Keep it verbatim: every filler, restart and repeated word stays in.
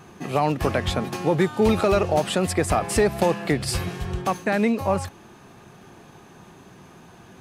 Round protection, वो भी cool colour options के साथ, सेफ फॉर किड्स। अब टैनिंग और